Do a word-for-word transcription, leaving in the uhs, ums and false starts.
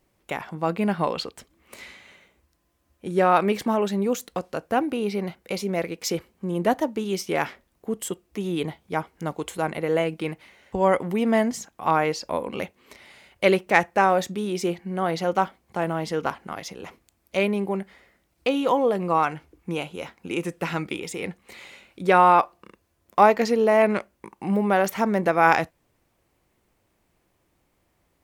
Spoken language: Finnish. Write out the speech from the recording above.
vaginahousut. Ja miksi mä halusin just ottaa tämän biisin esimerkiksi, niin tätä biisiä kutsuttiin, ja no kutsutaan edelleenkin, For Women's Eyes Only. Elikkä, että tää olisi biisi naiselta tai naisilta naisille. Ei niin kuin, ei ollenkaan miehiä liity tähän biisiin. Ja aika silleen mun mielestä hämmentävää, että